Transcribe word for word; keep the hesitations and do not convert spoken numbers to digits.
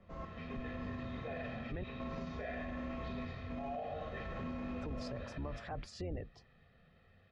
Mental sex must have seen it.